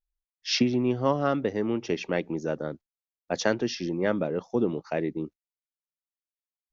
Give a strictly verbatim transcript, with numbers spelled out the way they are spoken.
شیرینیها هم بهمون چشمک میزدن و چند تا شیرینی هم برای خودمون خریدیم.